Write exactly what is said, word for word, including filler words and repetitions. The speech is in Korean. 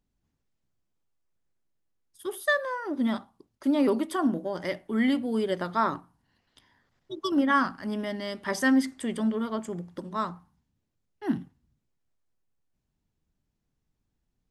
소스는 그냥, 그냥 여기처럼 먹어. 에, 올리브 오일에다가 소금이랑 아니면은 발사믹 식초 이 정도로 해가지고 먹던가. 응.